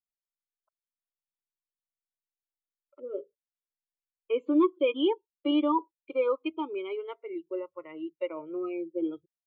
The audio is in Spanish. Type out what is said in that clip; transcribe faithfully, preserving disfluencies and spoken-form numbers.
Es una serie, pero creo que también hay una película por ahí, pero no es de los